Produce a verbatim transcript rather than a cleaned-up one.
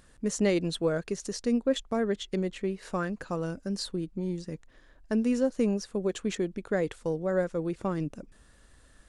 Miss Naden's work is distinguished by rich imagery, fine colour and sweet music, and these are things for which we should be grateful wherever we find them.